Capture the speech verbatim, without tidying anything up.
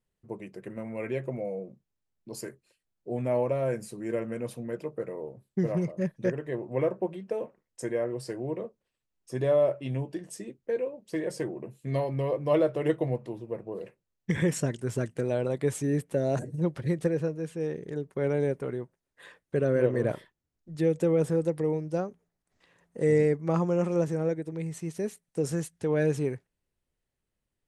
un poquito, que me demoraría como, no sé, una hora en subir al menos un metro, pero, pero ajá. Yo creo que volar poquito sería algo seguro. Sería inútil, sí, pero sería seguro. No, no, no aleatorio como tu superpoder. Exacto, exacto. La verdad que sí está súper interesante ese el poder aleatorio. Pero a ver, Claro. mira, yo te voy a hacer otra pregunta, Ujú. eh, más o menos relacionada a lo que tú me hiciste. Entonces te voy a decir.